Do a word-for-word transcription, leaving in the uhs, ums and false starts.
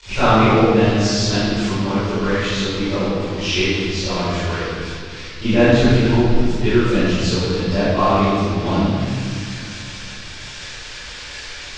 Found the old man descended from one of the branches of the oak and shaved his daughter's grave. He then took an oath with bitter vengeance over the dead body of the one